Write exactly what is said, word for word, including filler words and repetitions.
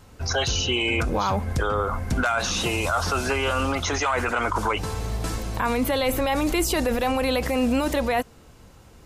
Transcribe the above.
și wow. Da, și astăzi îmi încep ziua mai devreme cu voi. Am înțeles. Îmi amintesc și eu de vremurile când nu trebuia